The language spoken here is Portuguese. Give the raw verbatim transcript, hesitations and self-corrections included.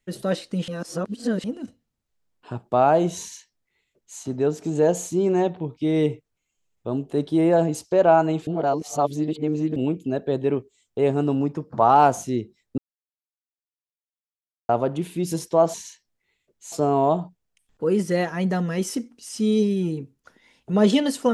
Mas tu acha que tem chance ainda? Rapaz, se Deus quiser sim, né? Porque vamos ter que eh, esperar, né? Enfrentar os salvos e temos ido muito, né? Perderam, errando muito passe. Tava difícil a situação, ó. Pois é, ainda mais se, se... Imagina se o